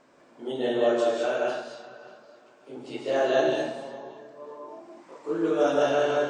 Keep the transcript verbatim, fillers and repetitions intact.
من الواجبات امتثالا، وكل ما نهى